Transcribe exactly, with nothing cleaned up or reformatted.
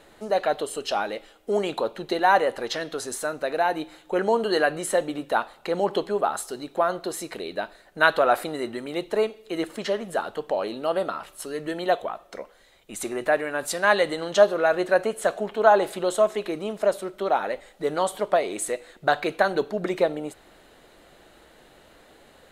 Sindacato sociale, unico a tutelare a trecentosessanta gradi quel mondo della disabilità che è molto più vasto di quanto si creda, nato alla fine del duemilatré ed ufficializzato poi il nove marzo del duemilaquattro. Il segretario nazionale ha denunciato l'arretratezza culturale, filosofica ed infrastrutturale del nostro paese, bacchettando pubbliche amministrazioni